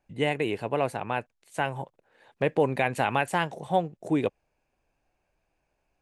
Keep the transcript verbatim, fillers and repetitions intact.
แยกได้อีกครับว่าเราสามารถสร้างห้องไม่ปนกันสามารถสร้างห้องคุยกับ